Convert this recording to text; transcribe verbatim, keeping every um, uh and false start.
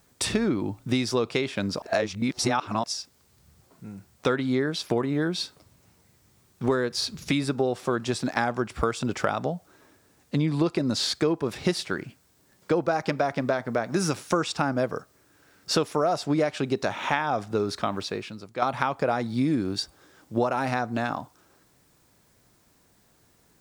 to these locations as you see thirty years, forty years, where it's feasible for just an average person to travel. And you look in the scope of history, go back and back and back and back. This is the first time ever. So for us, we actually get to have those conversations of, God, how could I use what I have now?